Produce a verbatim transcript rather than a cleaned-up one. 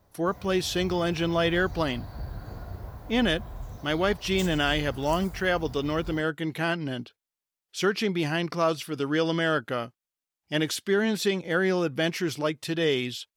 four-place single-engine light airplane. In it, my wife Jean and I have long traveled the North American continent, searching behind clouds for the real America, and experiencing aerial adventures like today's